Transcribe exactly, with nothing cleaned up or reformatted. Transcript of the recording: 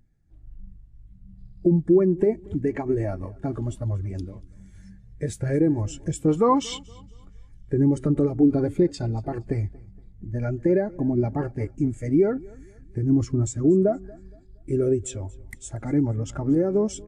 un puente de cableado, tal como estamos viendo. Extraeremos estos dos. Tenemos tanto la punta de flecha en la parte delantera como en la parte inferior. Tenemos una segunda y lo dicho, sacaremos los cableados